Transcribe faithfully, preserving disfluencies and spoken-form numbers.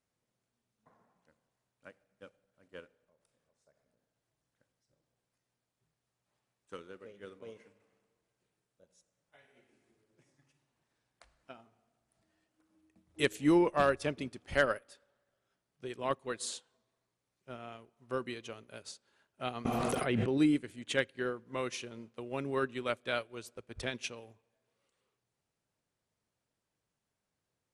Okay. I, yep, I get it. I'll, I'll second it. Okay. So, so does everybody wait, hear the wait. motion? Let's. Uh, if you are attempting to parrot the law court's uh, verbiage on this, um, I believe if you check your motion, the one word you left out was the potential.